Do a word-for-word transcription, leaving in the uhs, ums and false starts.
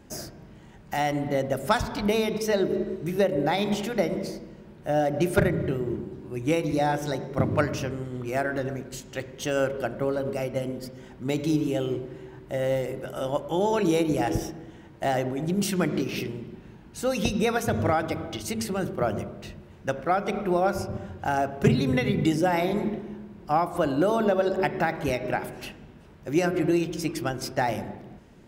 And uh, the first day itself, we were nine students, uh, different uh, areas like propulsion, aerodynamic structure, control and guidance, material, uh, all areas, uh, instrumentation. So he gave us a project, six months project. The project was a preliminary design of a low-level attack aircraft. We have to do it six months' time.